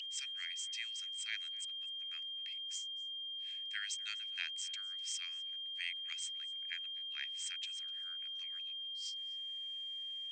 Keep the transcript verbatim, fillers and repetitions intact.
Sunrise steals in silence among the mountain peaks. There is none of that stir of song and vague rustling of animal life such as are heard at lower levels.